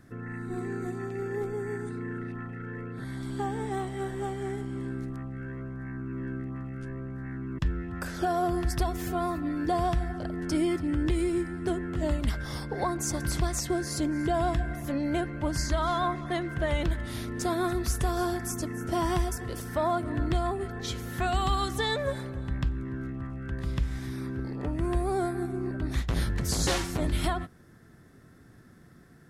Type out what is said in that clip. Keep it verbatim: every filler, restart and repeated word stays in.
Closed off from love, I didn't need the pain. Once or twice was enough, and it was all in vain. Time starts to pass before you know it, you're frozen. Ooh, but something happened.